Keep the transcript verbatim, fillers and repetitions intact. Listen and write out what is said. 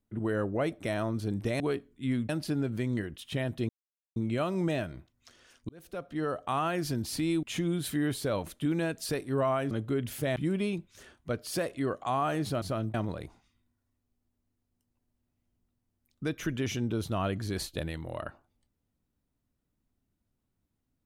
would wear white gowns and dance. What you dance in the vineyards, chanting, young men, lift up your eyes and see, choose for yourself. Do not set your eyes on a good fat beauty, but set your eyes on family. The tradition does not exist anymore.